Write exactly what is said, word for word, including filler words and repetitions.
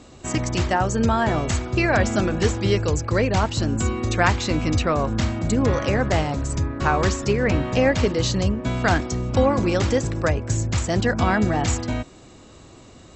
sixty thousand miles. Here are some of this vehicle's great options: traction control, dual airbags, power steering, air conditioning, front, four-wheel disc brakes, center armrest,